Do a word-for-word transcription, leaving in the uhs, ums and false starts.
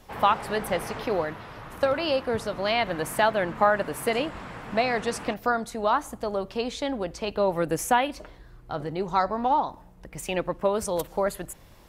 Foxwoods has secured thirty acres of land in the southern part of the city. Mayor just confirmed to us that the location would take over the site of the new Harbor Mall. The casino proposal, of course, would